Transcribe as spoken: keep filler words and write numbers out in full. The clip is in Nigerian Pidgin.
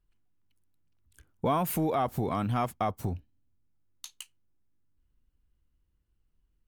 One full apple and half apple.